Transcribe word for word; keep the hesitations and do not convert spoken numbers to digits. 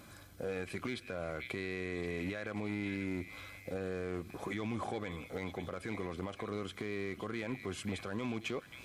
eh, ciclista que ya era muy eh, yo muy joven en comparación con los demás corredores que corrían, pues me extrañó mucho